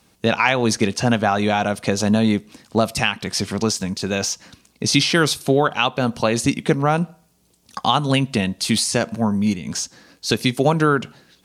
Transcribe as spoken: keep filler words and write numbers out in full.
that I always get a ton of value out of, because I know you love tactics if you're listening to this, is he shares four outbound plays that you can run on LinkedIn to set more meetings. So if you've wondered,